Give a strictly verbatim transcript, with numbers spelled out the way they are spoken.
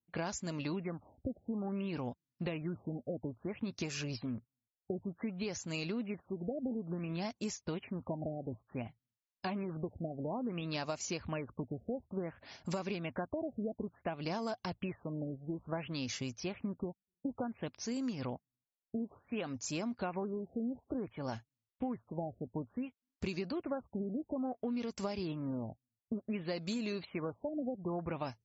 прекрасным людям по всему миру, дающим этой технике жизнь. Эти чудесные люди всегда были для меня источником радости. Они вдохновляли меня во всех моих путешествиях, во время которых я представляла описанные здесь важнейшие техники и концепции миру. И всем тем, кого я еще не встретила, пусть ваши пути приведут вас к великому умиротворению и изобилию всего самого доброго